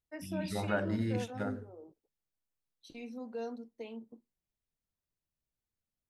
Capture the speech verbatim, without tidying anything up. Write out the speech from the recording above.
de Pessoas te jornalista. julgando, te julgando o tempo